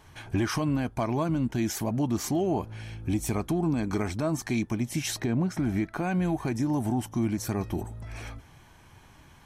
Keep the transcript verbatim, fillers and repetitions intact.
Лишенная парламента и свободы слова, литературная, гражданская и политическая мысль веками уходила в русскую литературу.